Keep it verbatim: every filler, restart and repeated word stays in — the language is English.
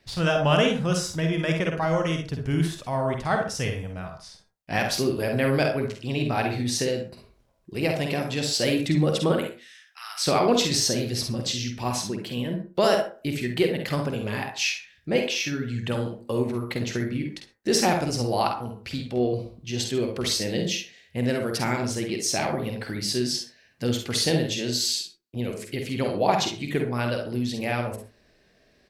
some of that money, let's maybe make it a priority to boost our retirement saving amounts. Absolutely. I've never met with anybody who said, Lee, I think I've just saved too much money. So I want you to save as much as you possibly can. But if you're getting a company match, make sure you don't over contribute. This happens a lot when people just do a percentage. And then over time, as they get salary increases, those percentages, you know, if, if you don't watch it, you could wind up losing out on